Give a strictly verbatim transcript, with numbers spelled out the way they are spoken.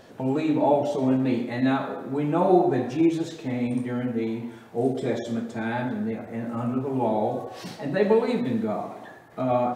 believe also in me. And now we know that Jesus came during the Old Testament times and, the, and under the law, and they believed in God. Uh,